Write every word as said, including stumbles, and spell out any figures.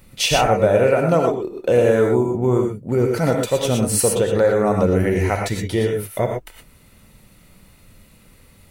chat about it. I know uh, we'll, we'll, we'll kind of touch on the subject later on that I really had to give up